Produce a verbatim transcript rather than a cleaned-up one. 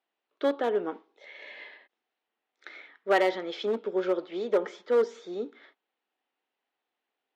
Totalement. Voilà, j'en ai fini pour aujourd'hui. Donc si toi aussi,